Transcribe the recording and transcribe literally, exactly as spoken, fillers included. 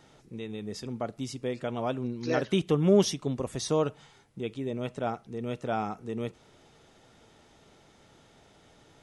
de, de, de ser un partícipe del carnaval, un, claro. un artista, un músico, un profesor de aquí de nuestra, de nuestra, de nuestra